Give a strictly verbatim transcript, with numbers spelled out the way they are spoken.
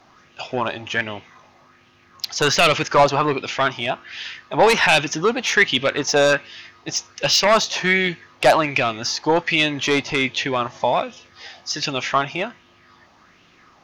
Hornet in general. So to start off with, guys, we'll have a look at the front here. And what we have, it's a little bit tricky, but it's a it's a size two Gatling gun, the Scorpion G T two fifteen, sits on the front here.